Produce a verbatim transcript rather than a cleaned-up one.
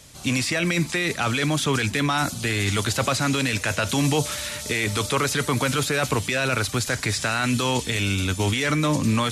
Inicialmente hablemos sobre el tema de lo que está pasando en el Catatumbo. Eh, doctor Restrepo, ¿encuentra usted apropiada la respuesta que está dando el gobierno? No